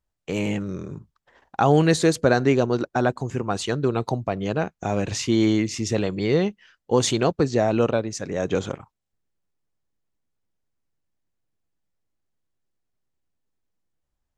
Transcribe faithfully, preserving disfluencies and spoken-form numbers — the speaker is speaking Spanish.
Em, Aún estoy esperando, digamos, a la confirmación de una compañera, a ver si, si se le mide o si no, pues ya lo realizaría yo solo.